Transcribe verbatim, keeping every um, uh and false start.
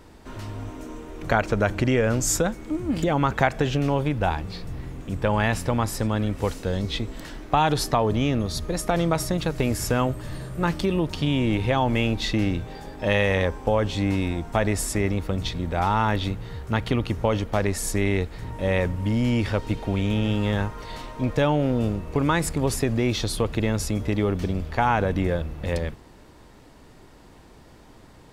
Carta da criança, hum. que é uma carta de novidade. Então esta é uma semana importante para os taurinos prestarem bastante atenção naquilo que realmente é, pode parecer infantilidade, naquilo que pode parecer é, birra, picuinha. Então, por mais que você deixe a sua criança interior brincar, Ariane, é,